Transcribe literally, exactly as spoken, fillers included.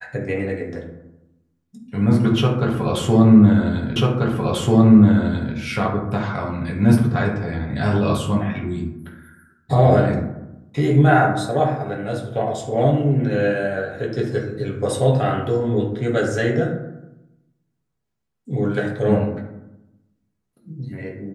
حاجات جميلة جدا. الناس بتشكر في أسوان آه، شكر في أسوان آه، الشعب بتاعها والناس بتاعتها، يعني أهل أسوان حلوين. اه، آه، في إجماع بصراحة على الناس بتوع أسوان، آه، حتة ال- البساطة عندهم والطيبة الزايدة والاحترام. مم. يعني